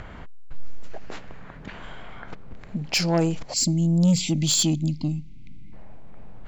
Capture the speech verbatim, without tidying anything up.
джой смени собеседника